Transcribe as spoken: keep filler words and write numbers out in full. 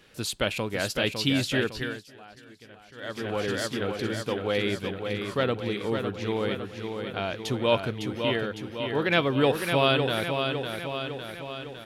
the special guest. The special I teased guest. your I appearance teased last week, and I'm sure everyone sure is, you know, doing the wave and incredibly, incredibly overjoyed, overjoyed uh, to welcome you uh, here. Welcome We're gonna have a real fun, uh, fun, uh, fun, uh, fun.